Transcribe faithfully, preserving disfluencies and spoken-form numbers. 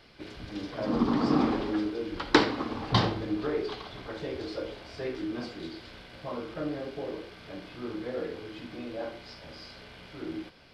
and the power of the individual. And grace, to partake of such sacred mysteries upon the premier portal and through a burial which you gain access through